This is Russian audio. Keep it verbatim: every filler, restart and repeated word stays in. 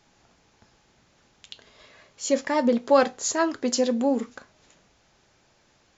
севкабель порт санкт петербург